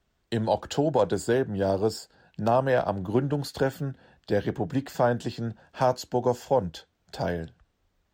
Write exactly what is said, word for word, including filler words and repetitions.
Im Oktober desselben Jahres nahm er am Gründungstreffen der republikfeindlichen Harzburger Front teil.